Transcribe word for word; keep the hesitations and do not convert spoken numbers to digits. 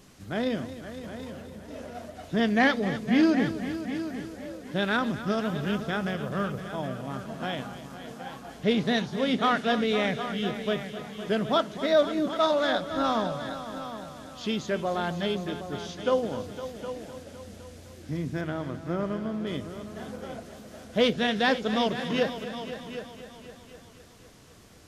Ma'am, then that was beautiful. Then I'm a son of I never heard a song like that. He said, sweetheart, let me ask you a question. Then what the hell do you call that song? She said, well, I named it The Storm. He said, I'm a son of a bitch. He said, that's the most beautiful.